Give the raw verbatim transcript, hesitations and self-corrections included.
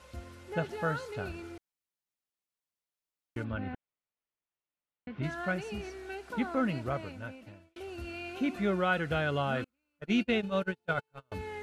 The first time. Your money back. These prices? You're burning rubber, not cash. Keep your ride or die alive at ebay motors dot com.